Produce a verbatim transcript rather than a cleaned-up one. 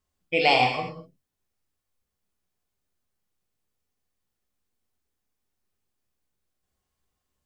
ไปแล้ว